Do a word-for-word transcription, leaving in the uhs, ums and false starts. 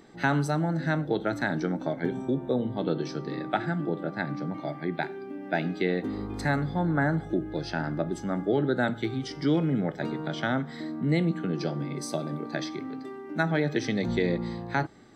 همزمان هم قدرت انجام کارهای خوب به اونها داده شده و هم قدرت انجام کارهای بد و اینکه تنها من خوب باشم و بتونم قول بدم که هیچ جرمی مرتکب نشم نمیتونه جامعه سالمی رو تشکیل بده. نهایتش اینه که حتی